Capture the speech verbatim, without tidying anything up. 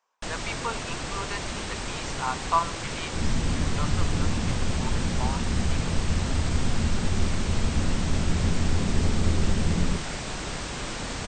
The people included in the list are Tom Phillips, Joseph Duncan, and Paul Stevens.